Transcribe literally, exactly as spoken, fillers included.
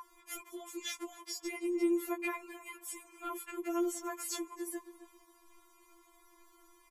Der Profisport, der in den vergangenen Jahrzehnten auf globales Wachstum gesetzt